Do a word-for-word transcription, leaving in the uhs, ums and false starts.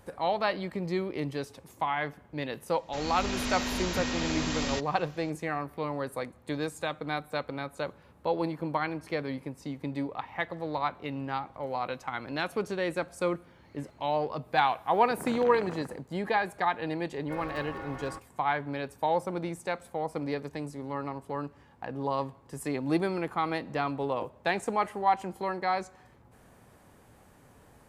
All that you can do in just five minutes. So a lot of this stuff seems like we're gonna be doing a lot of things here on Fluent where it's like, do this step and that step and that step. But when you combine them together, you can see you can do a heck of a lot in not a lot of time. And that's what today's episode is all about. I wanna see your images. If you guys got an image and you wanna edit it in just five minutes, follow some of these steps, follow some of the other things you learned on Fluent. I'd love to see them. Leave them in a comment down below. Thanks so much for watching Fluent, guys.